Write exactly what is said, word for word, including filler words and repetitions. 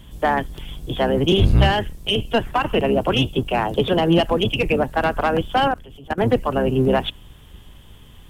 y saavedristas. Uh-huh. Esto es parte de la vida política, es una vida política que va a estar atravesada precisamente por la deliberación